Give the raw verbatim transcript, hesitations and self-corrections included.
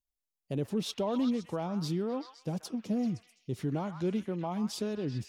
And if we're starting at ground zero, that's okay. If you're not good at your mindset or you